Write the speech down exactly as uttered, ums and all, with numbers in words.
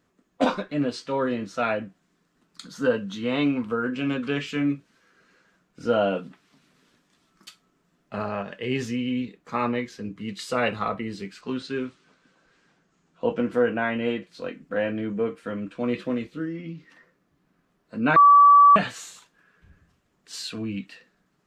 in a story inside. It's the Jiang Virgin Edition. It's a uh, A Z Comics and Beachside Hobbies exclusive. Hoping for a nine eight. It's like brand new book from twenty twenty-three. A nine. Yes. Sweet.